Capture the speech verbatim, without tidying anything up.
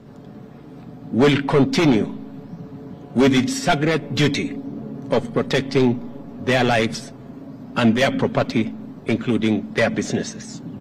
will continue with its sacred duty of protecting their lives and their property, including their businesses.